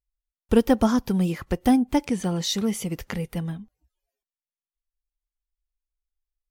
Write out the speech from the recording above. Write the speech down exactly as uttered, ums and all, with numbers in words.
Проте багато моїх питань так і залишилися відкритими.